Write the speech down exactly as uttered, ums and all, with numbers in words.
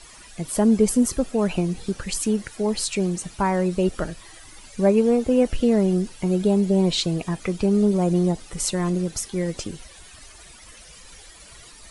At some distance before him he perceived four streams of fiery vapour, regularly appearing and again vanishing after dimly lighting up the surrounding obscurity.